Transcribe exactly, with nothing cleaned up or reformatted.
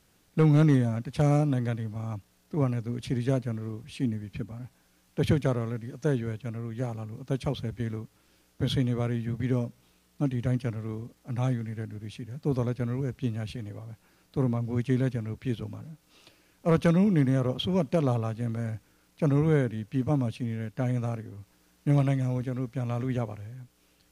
လုပ်ငန်းတွေကတခြားနိုင်ငံတွေမှာသူ့အနေနဲ့သူအခြေအကျကျွန်တော်တို့ရှိနေပြီဖြစ်ပါတယ်တချို့ကြတော့လည်းဒီအသက်အရွယ်ကျွန်တော်တို့ရလာလို့အသက်၆၀ပြည့်လို့ပြင်ဆင်နေပါလိယူပြီးတော့ဒီတိုင်းကျွန်တော်တို့အနားယူနေတဲ့လူတွေရှိတယ်တိုးတော်လည်းကျွန်တော်တို့ရဲ့ပညာရှင်တွေပါပဲသူတို့မှငွေကြေးလည်းကျွန်တော်တို့ပြည့်စုံပါတယ်အဲ့တော့ကျွန်တော်တို့အနေနဲ့ကတော့အစိုးရတက်လာလာခြင်းပဲကျွန်တော်တို့ရဲ့ဒီပြည်ပမှာရှိနေတဲ့တိုင်းရင်းသားတွေကိုမြန်မာနိုင်ငံကိုကျွန်တော်တို့ပြန်လာလို့ရပါတယ်